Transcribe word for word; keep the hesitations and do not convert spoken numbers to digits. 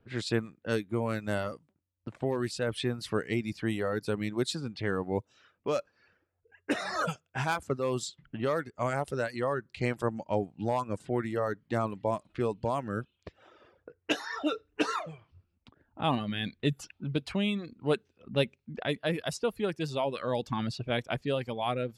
Richardson uh, going uh, the four receptions for eighty-three yards. I mean, which isn't terrible, but half of those yard, or half of that yard came from a long, a forty-yard down the bo- field bomber. I don't know, man. It's between what, like, I, I, I still feel like this is all the Earl Thomas effect. I feel like a lot of